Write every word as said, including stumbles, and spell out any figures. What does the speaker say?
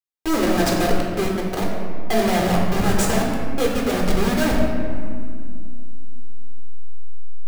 Uno faceva il metà, e la basta, e diventa una